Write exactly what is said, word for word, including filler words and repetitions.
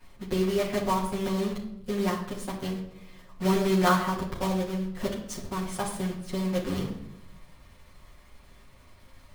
The baby at her bossy moaned in the act of sucking. One knew not how the poor living could supply sustenance to a living being.